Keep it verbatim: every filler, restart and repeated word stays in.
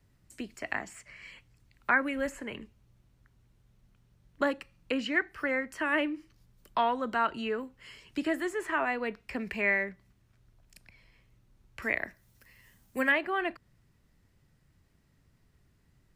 speak to us. Are we listening? Like, is your prayer time all about you? Because this is how I would compare prayer. When I go on a